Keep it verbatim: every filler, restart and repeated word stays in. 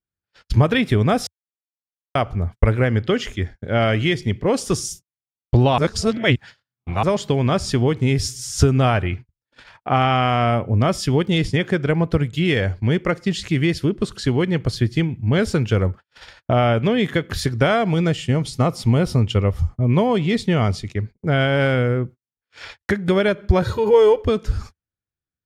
Смотрите, у нас в программе «Точки» есть не просто план. Я сказал, что у нас сегодня есть сценарий. А у нас сегодня есть некая драматургия. Мы практически весь выпуск сегодня посвятим мессенджерам. А, ну и, как всегда, мы начнем с нацмессенджеров. Но есть нюансики. А, как говорят, плохой опыт